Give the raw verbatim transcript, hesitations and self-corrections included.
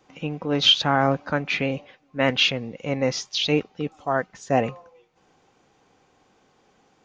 English-style country mansion in a stately park setting.